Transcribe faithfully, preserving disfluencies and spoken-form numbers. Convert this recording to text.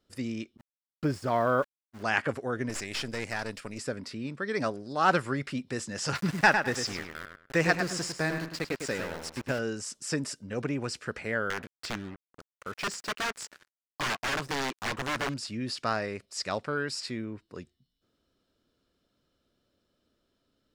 the bizarre lack of organization they had in twenty seventeen, we're getting a lot of repeat business on that this year. They had to suspend ticket sales because since nobody was prepared to purchase tickets, uh, all of the algorithms used by scalpers to like